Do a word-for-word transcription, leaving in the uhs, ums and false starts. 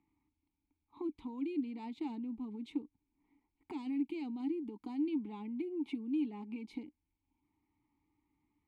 હું થોડી નિરાશા અનુભવું છું, કારણ કે અમારી દુકાનની બ્રાન્ડિંગ જૂની લાગે છે.